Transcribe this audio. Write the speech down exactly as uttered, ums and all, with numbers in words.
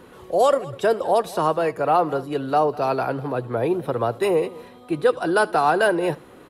और चंद और सहाबा कराम रज़ी अल्लाह ताला अन्हुम अजमाइन फरमाते हैं कि जब अल्लाह ताला ने